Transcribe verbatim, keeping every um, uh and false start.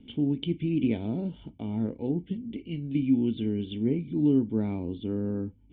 to Wikipedia are opened in the user's regular browser.